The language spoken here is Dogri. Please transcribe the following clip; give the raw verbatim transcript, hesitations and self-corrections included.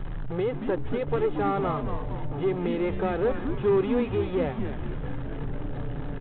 मैं सच्चे परेशान हाँ जे मेरे घर चोरी हुई गई है।